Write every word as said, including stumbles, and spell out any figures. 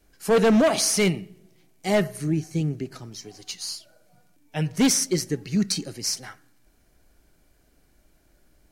For the muhsin, everything becomes religious. And this is the beauty of Islam.